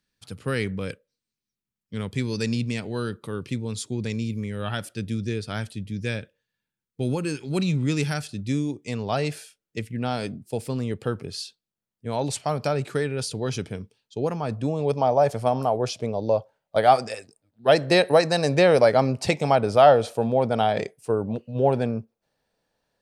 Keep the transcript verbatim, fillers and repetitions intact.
to pray, but you know, people, they need me at work, or people in school, they need me, or I have to do this, I have to do that. But what is, what do you really have to do in life if you're not fulfilling your purpose? You know, Allah subhanahu wa ta'ala created us to worship him. So what am I doing with my life if I'm not worshiping Allah? Like I, right there, right then and there, like I'm taking my desires for more than I, for more than